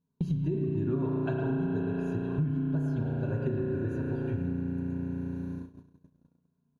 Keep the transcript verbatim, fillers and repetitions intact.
Félicité, dès lors, attendit avec cette ruse patiente à laquelle elle devait sa fortune.